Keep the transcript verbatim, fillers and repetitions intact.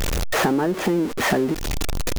zamaltzain zaldi